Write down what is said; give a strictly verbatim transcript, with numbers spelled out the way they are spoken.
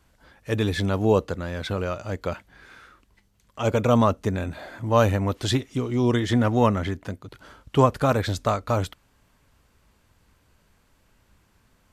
edellisenä vuotena ja se oli aika, aika dramaattinen vaihe, mutta si, ju, juuri sinä vuonna sitten tuhatkahdeksansataakahdeksankymmentä